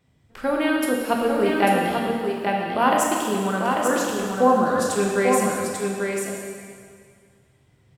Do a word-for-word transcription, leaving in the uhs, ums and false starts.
Pronouns were publicly feminine. Publicly feminine. Gladys became one of the first performers to embrace it. To embrace it.